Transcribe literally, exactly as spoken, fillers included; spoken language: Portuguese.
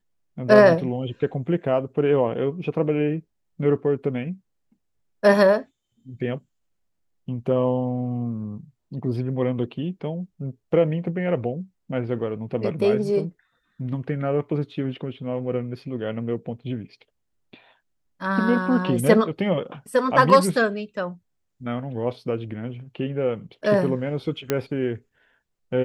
Andar muito Ah, longe, porque é complicado. Por aí, ó, eu já trabalhei no aeroporto também, aham. um tempo. Então, inclusive morando aqui, então, para mim também era bom, mas agora eu não trabalho mais, então Entendi. não tem nada positivo de continuar morando nesse lugar, no meu ponto de vista. Primeiro Ah, porque, você né? Eu não, tenho você não tá amigos. gostando, então. Não, eu não gosto de cidade grande, que ainda, se pelo Ah, menos se eu tivesse